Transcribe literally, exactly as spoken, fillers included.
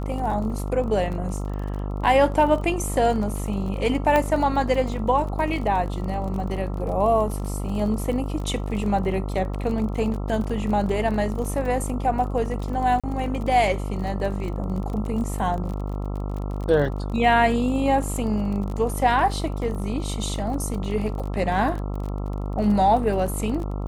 tem lá uns problemas. Aí eu tava pensando, assim, ele parece ser uma madeira de boa qualidade, né? Uma madeira grossa, assim. Eu não sei nem que tipo de madeira que é, porque eu não entendo tanto de madeira, mas você vê, assim, que é uma coisa que não é um M D F, né, da vida, um compensado. Certo. E aí, assim, você acha que existe chance de recuperar um móvel assim?